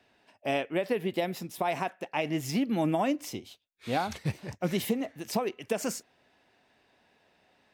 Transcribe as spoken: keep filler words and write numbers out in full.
Äh, Red Dead Redemption zwei hat eine siebenundneunzig. Ja? Und ich finde, sorry, das ist